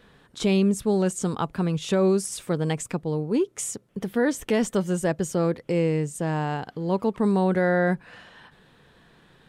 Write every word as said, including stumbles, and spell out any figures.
James will list some upcoming shows for the next couple of weeks. The first guest of this episode is a local promoter,